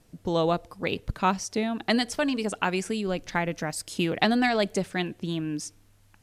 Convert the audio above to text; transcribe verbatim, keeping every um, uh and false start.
blow up grape costume. And it's funny because obviously you like try to dress cute, and then there are like different themes